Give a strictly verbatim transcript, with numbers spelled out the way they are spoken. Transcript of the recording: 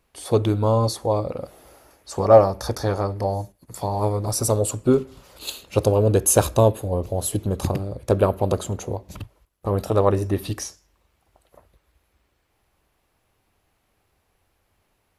soit demain, soit, soit là, là, très très ra- dans, enfin, incessamment sous peu. J'attends vraiment d'être certain pour, euh, pour ensuite mettre, à- établir un plan d'action, tu vois. Ça permettrait d'avoir les idées fixes.